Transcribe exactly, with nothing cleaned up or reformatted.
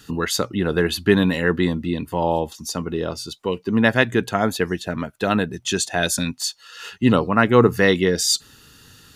where some, you know, there's been an Airbnb involved and somebody else is booked. I mean, I've had good times every time I've done it. It just hasn't, you know, when I go to Vegas,